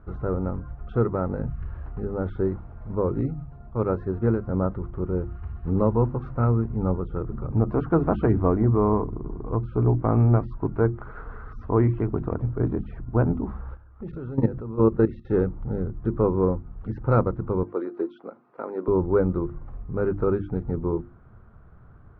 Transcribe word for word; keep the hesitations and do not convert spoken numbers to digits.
zostały nam przerwane z naszej woli oraz jest wiele tematów, które nowo powstały i nowo trzeba wykonać. No troszkę z waszej woli, bo odszedł pan na skutek swoich, jakby to ładnie powiedzieć, błędów? Myślę, że nie. To było odejście typowo i sprawa typowo polityczna. Tam nie było błędów merytorycznych, nie było